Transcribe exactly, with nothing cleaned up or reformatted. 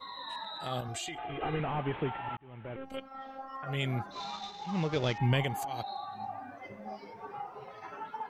Um, she, I mean, obviously could be doing better, but, I mean, even look at, like, Megan Fox.